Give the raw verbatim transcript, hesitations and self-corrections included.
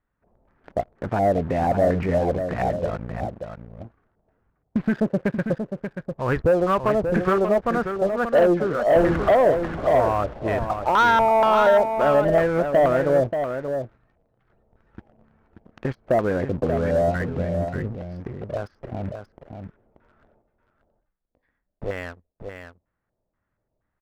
If I had a dad, I would jail, what I have done, have done, bro. Oh, he's building up on us, he's building up on us. Oh, oh, shit. Ah, eliminated us all right away, right away. There's probably like a blue area right there. Yes, yes, damn, damn.